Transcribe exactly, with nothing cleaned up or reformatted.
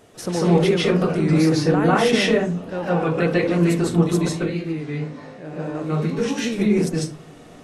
Samo večjem pa tudi vse mlajše. V preteklem letu smo tudi sprejeli v društvi